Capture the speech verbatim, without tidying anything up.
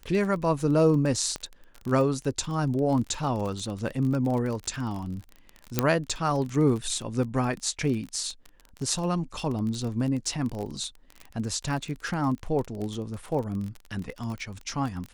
Clear above the low mist rose the time-worn towers of the immemorial town, the red-tiled roofs of the bright streets, the solemn columns of many temples, and the statue-crowned portals of the Forum and the Arch of Triumph.